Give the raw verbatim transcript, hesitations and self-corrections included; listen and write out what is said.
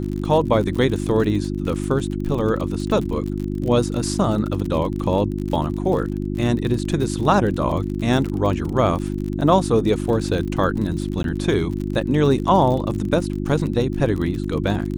called by the great authorities the first pillar of the stud book, was a son of a dog called Bon Accord, and it is to this latter dog and Roger Ruff, and also the aforesaid Tartan and Splinter two, that nearly all of the best present-day pedigrees go back.